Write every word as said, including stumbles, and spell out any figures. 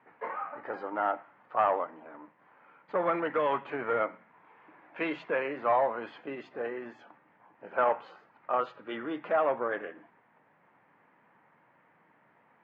because of not following him. So when we go to the feast days, all of his feast days, it helps us to be recalibrated.